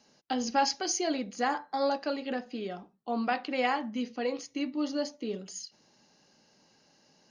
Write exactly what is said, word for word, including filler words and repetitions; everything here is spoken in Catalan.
Es va especialitzar en la cal·ligrafia, on va crear diferents tipus d'estils.